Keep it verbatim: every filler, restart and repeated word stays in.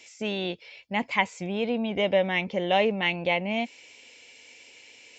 نه تصویری میده به من که لای منگنه